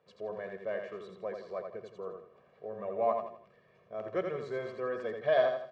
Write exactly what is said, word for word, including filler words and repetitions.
for manufacturers in places like Pittsburgh or Milwaukee. Uh, the good news is there is a path